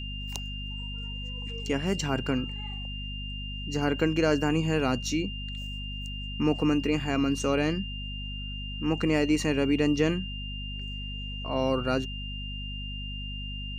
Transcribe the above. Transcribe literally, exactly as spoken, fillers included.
क्या है? झारखंड। झारखंड की राजधानी है रांची। मुख्यमंत्री हैं हेमंत सोरेन। मुख्य न्यायाधीश हैं रवि रंजन। और राज